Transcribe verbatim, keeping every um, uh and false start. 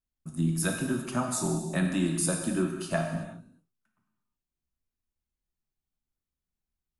of the Executive Council and the Executive Cabinet.